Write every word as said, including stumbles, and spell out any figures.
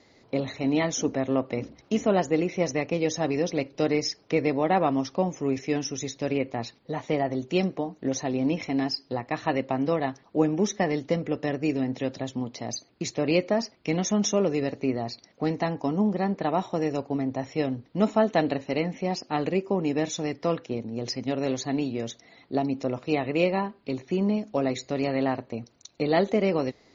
El genial Super López hizo las delicias de aquellos ávidos lectores que devorábamos con fruición sus historietas, La cera del tiempo, Los alienígenas, La caja de Pandora o En busca del templo perdido, entre otras muchas. Historietas que no son solo divertidas, cuentan con un gran trabajo de documentación. No faltan referencias al rico universo de Tolkien y El Señor de los Anillos, la mitología griega, el cine o la historia del arte. El alter ego de